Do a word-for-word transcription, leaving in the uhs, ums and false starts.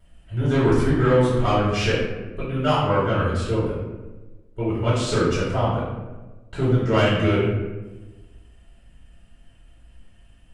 I knew there were three girls who piloted the ship, but knew not where our gunner had stowed them. But with much search I found them, two of them dry and good,